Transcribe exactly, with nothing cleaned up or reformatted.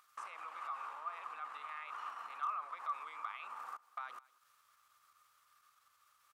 Xem luôn cái cần của S mười lăm G hai thì nó là một cái cần nguyên bản và